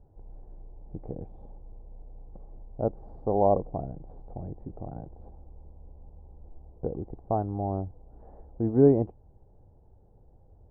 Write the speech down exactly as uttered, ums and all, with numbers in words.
Who cares? That's a lot of planets. twenty-two planets. Bet we could find more. We really